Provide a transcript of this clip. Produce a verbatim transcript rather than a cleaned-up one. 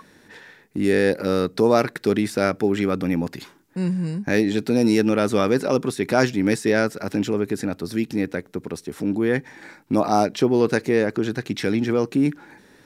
je tovar, ktorý sa používa do nemoty. Mm-hmm. Hej, že to nie je jednorázová vec, ale proste každý mesiac a ten človek, keď si na to zvykne, tak to proste funguje. No a čo bolo také, akože taký challenge veľký,